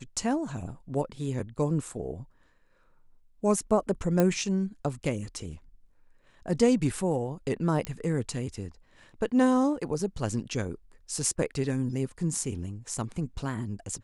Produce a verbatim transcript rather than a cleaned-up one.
to tell her what he had gone for was but the promotion of gaiety. A day before it might have irritated, but now it was a pleasant joke, suspected only of concealing something planned as a